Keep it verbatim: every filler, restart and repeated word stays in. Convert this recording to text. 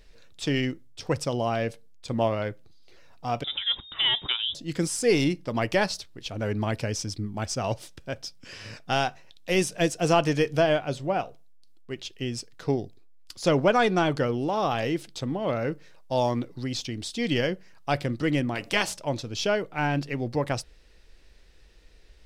to Twitter Live tomorrow. Uh, but you can see that my guest, which I know in my case is myself, but uh, is has, has added it there as well, which is cool. So when I now go live tomorrow on Restream Studio, I can bring in my guest onto the show and it will broadcast